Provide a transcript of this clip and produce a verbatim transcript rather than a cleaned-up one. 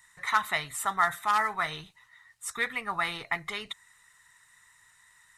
cafe somewhere far away, scribbling away and day